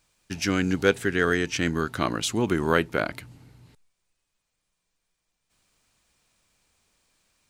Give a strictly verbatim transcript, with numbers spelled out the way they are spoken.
To join New Bedford Area Chamber of Commerce. We'll be right back.